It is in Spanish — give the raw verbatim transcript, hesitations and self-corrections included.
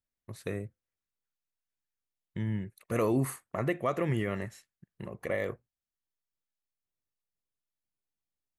No sé. Mm, pero uff, más de cuatro millones. No creo.